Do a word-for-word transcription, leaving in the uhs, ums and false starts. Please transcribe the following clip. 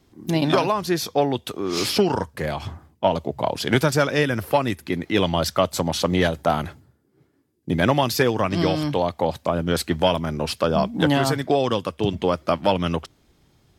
niin jolla on. on siis ollut surkea alkukausi. Nythän siellä eilen fanitkin ilmaisi katsomassa mieltään nimenomaan seuran mm. johtoa kohtaan ja myöskin valmennusta. Ja, ja kyllä se niin kuin oudolta tuntuu, että valmennukset